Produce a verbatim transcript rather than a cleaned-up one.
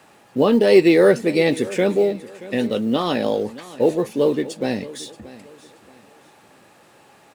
One day the earth began to tremble, and the Nile overflowed its banks.